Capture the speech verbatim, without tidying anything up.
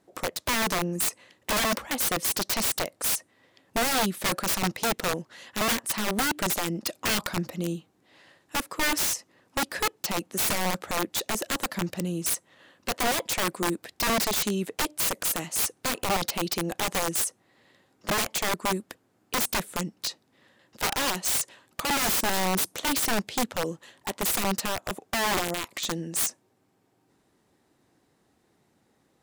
corporate buildings, and impressive statistics. We focus on people, and that's how we present our company. Of course, we could take the same approach as other companies, but the Metro Group didn't achieve its success by imitating others. The Metro Group is different. For us, commerce means placing people at the centre of all our actions.